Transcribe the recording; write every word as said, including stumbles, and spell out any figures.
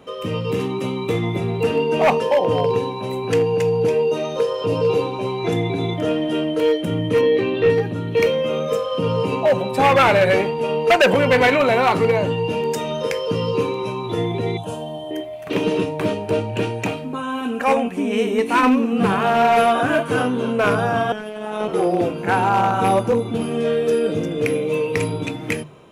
โอ้ผมชอบมากเลยตั้งแต่ผมยังเป็นวัยรุ่นเลยนะคุณเนี่ยบ้านของพี่ทำนาทำนาปลูกข้าวทุกมือ